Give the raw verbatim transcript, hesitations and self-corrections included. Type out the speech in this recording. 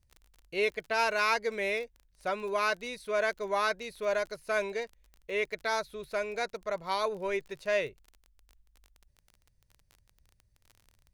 एकटा रागमे सम्वादि स्वरक वादि स्वरक सङ्ग एक टा सुसङ्गत प्रभाव होइत छै।